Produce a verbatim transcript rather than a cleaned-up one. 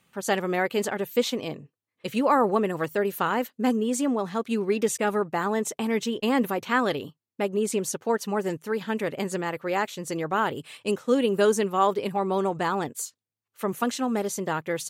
percent of Americans are deficient in. If you are a woman over thirty-five, magnesium will help you rediscover balance, energy, and vitality. Magnesium supports more than three hundred enzymatic reactions in your body, including those involved in hormonal balance. From functional medicine doctors